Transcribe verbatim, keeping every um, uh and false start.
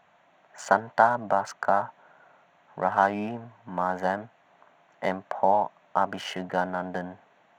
Santa Bhaskar, Rahayu Mahzam, and Paul Abisheganaden.